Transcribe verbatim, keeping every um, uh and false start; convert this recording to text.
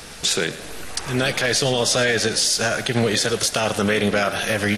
See. In that case, all I'll say is it's, uh, given what you said at the start of the meeting about every